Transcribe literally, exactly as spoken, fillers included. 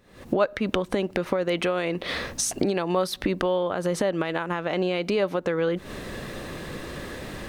what people think before they join. You know, most people, as I said, might not have any idea of what they're really